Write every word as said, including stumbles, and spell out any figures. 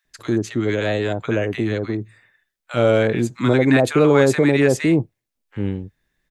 कोई अच्छी वगैरह है या पोलैरिटी है कोई, मतलब नेचुरल वॉइस है मेरी ऐसी।